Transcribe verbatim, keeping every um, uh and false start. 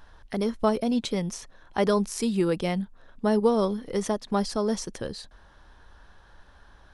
And if by any chance I don't see you again, my will is at my solicitor's.